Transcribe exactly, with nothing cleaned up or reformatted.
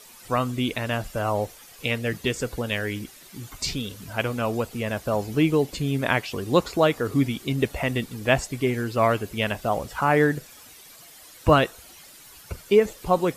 from the N F L and their disciplinary team. I don't know what the N F L's legal team actually looks like or who the independent investigators are that the N F L has hired. But if public